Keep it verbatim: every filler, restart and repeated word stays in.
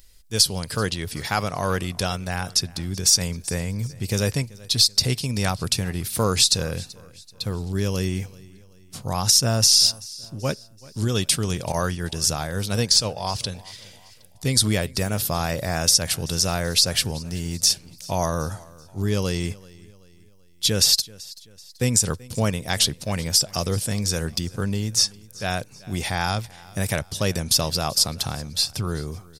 this will encourage you, if you haven't already done that, to do the same thing, because I think just taking the opportunity first to to really process what really truly are your desires. And I think so often things we identify as sexual desires, sexual needs, are really just things that are pointing, actually pointing us to other things that are deeper needs that we have, and they kind of play themselves out sometimes through